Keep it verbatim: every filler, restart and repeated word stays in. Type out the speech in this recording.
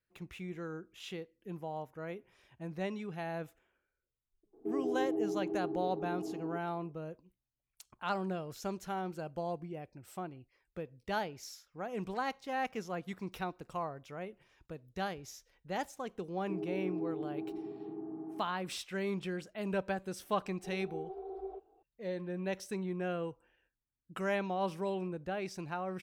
computer shit involved, right? And then you have roulette is like that ball bouncing around, but I don't know. Sometimes that ball be acting funny. But dice, right? And blackjack is like you can count the cards, right? But dice, that's like the one game where like five strangers end up at this fucking table. And the next thing you know, grandma's rolling the dice, and however